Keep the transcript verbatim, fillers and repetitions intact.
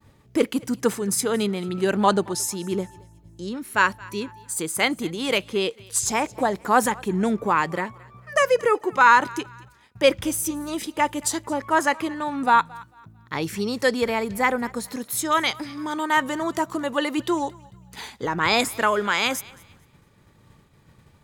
perché tutto funzioni nel miglior modo possibile. Infatti, se senti dire che c'è qualcosa che non quadra, devi preoccuparti, perché significa che c'è qualcosa che non va. Hai finito di realizzare una costruzione, ma non è venuta come volevi tu? La maestra o il maestro